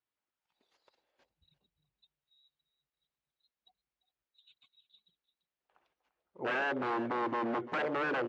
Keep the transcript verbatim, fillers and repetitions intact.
Ouais, mais le, le, le père Noël